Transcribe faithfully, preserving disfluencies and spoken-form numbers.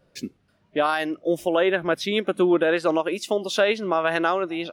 Ja, en onvolledig met Siepentour, daar is dan nog iets van te zeggen, maar we hebben nou net eens